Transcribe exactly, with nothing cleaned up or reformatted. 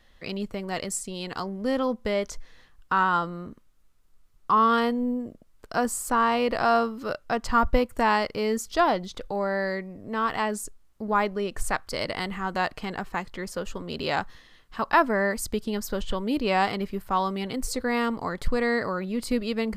anything that is seen a little bit um, on a side of a topic that is judged or not as widely accepted, and how that can affect your social media. However, speaking of social media, and if you follow me on Instagram or Twitter or YouTube even,